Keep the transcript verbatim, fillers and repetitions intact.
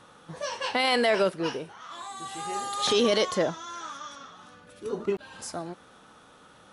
And there goes Gooby. Did she hit it? She hit it too. So.